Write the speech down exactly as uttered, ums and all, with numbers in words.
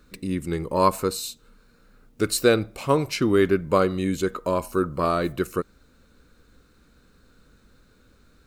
evening office that's then punctuated by music offered by different